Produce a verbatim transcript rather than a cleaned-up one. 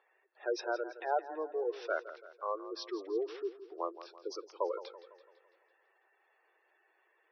has had an admirable effect on Mister Wilfrid Blunt as a poet.